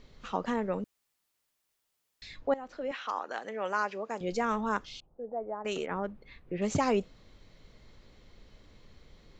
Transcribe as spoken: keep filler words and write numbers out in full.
好看的容味道特别好的那种蜡烛，我感觉这样的话，就是在家里，然后比如说下雨